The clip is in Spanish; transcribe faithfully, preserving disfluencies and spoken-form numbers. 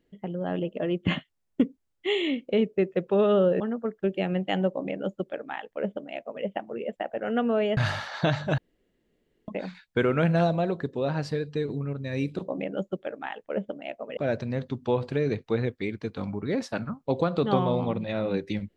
saludable que ahorita este, te puedo, bueno, porque últimamente ando comiendo súper mal, por eso me voy a comer esa hamburguesa, pero no me voy a estar Pero no es nada malo que puedas hacerte un horneadito comiendo súper mal, por eso me voy a comer. para tener tu postre después de pedirte tu hamburguesa, ¿no? ¿O cuánto toma un No, horneado de tiempo?